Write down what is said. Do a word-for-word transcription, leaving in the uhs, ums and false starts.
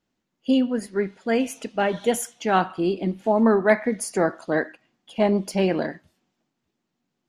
He was replaced by disc jockey and former record store clerk Ken Taylor.